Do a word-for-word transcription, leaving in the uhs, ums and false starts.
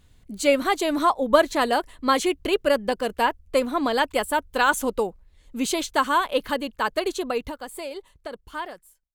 जेव्हा जेव्हा उबर चालक माझी ट्रीप रद्द करतात तेव्हा मला त्याचा त्रास होतो, विशेषतः एखादी तातडीची बैठक असेल तर फारच.